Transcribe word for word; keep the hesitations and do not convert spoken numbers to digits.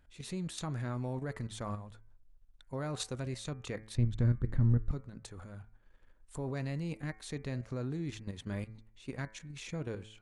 she seemed somehow more reconciled, or else the very subject seems to have become repugnant to her, for when any accidental allusion is made, she actually shudders.